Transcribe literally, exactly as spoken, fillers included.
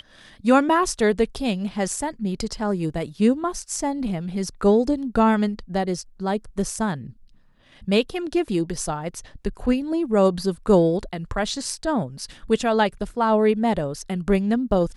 Your master the king has sent me to tell you that you must send him his golden garment that is like the sun. Make him give you, besides, the queenly robes of gold and precious stones, which are like the flowery meadows, and bring them both